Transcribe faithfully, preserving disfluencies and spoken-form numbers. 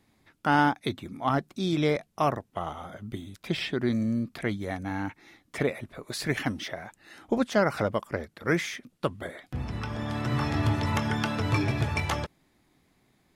قا إدمات إلى أربعة بتشرين تريانا تري ألف أسري خمسة وبتشارخ لبقرة رش طبي